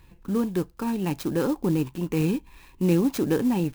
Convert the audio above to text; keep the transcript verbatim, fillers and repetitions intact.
luôn được coi là trụ đỡ của nền kinh tế. Nếu trụ đỡ này